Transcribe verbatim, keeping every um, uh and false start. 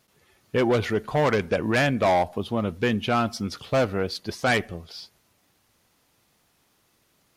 It was recorded that Randolph was one of Ben Jonson's cleverest disciples.